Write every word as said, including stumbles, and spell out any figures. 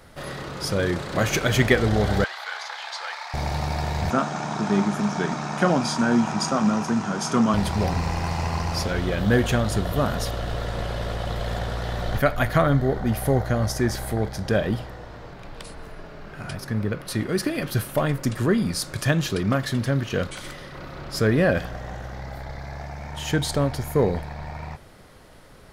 So I, sh I should get the water ready first, I should say. Is that would be a good thing to do. Come on, snow, you can start melting. Oh, it's still minus one. So yeah, no chance of that. In fact, I can't remember what the forecast is for today. Uh, it's going to get up to... Oh, it's going to get up to five degrees, potentially, maximum temperature. So yeah, should start to thaw.